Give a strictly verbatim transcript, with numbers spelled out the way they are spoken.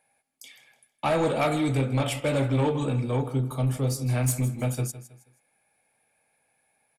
I would argue that much better global and local contrast enhancement methods